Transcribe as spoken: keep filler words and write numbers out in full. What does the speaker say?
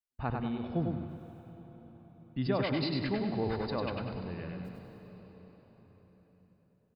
帕尼哄，比较熟悉中国佛教传统的人，